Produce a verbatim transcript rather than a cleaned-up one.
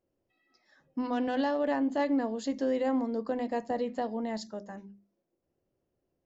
Monolaborantzak nagusitu dira munduko nekazaritza gune askotan.